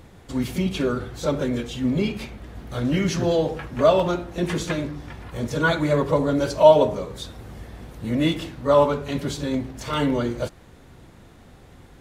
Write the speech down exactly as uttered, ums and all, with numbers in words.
We feature something that's unique, unusual, relevant, interesting, and tonight we have a program that's all of those. Unique, relevant, interesting, timely.